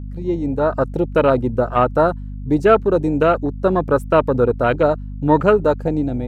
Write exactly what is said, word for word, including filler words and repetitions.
ಕ್ರಿಯೆಯಿಂದ ಅತೃಪ್ತರಾಗಿದ್ದ ಆತ ಬಿಜಾಪುರದಿಂದ ಉತ್ತಮ ಪ್ರಸ್ತಾಪ ದೊರೆತಾಗ ಮೊಘಲ್ ದಖ್ಖನ್ನಿನ ಮೇಲೆ